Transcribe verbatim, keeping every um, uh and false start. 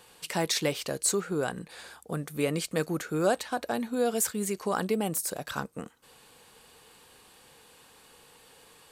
schlechter zu hören. Und wer nicht mehr gut hört, hat ein höheres Risiko, an Demenz zu erkranken.